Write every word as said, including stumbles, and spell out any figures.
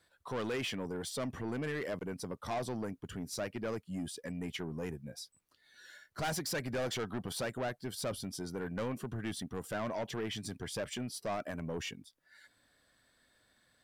correlational, there is some preliminary evidence of a causal link between psychedelic use and nature-relatedness. Classic psychedelics are a group of psychoactive substances that are known for producing profound alterations in perceptions, thought, and emotions.